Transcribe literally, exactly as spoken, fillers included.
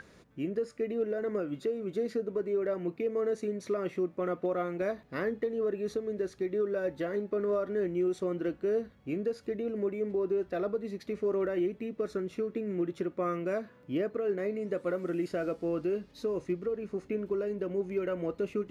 இந்த ஸ்கெடியூல்ல நம்ம விஜய் விஜய் சேதுபதியோட முக்கியமான சீன்ஸ்லாம் ஷூட் பண்ண போறாங்க. ஆண்டனி வர்கீஸும் இந்த ஸ்கெடியூல்ல ஜாயின் பண்ணுவார்னு நியூஸ் வந்திருக்கு. இந்த ஸ்கெடியூல் முடியும் போது தளபதி சிக்ஸ்டி ஃபோரோட eighty percent shooting முடிச்சிருப்பாங்க. April nine இந்த படம் ரிலீஸ் ஆக போகுது. ஸோ பிப்ரவரி பிப்டீன் குள்ள இந்த மூவியோட மொத்த ஷூட்டிங்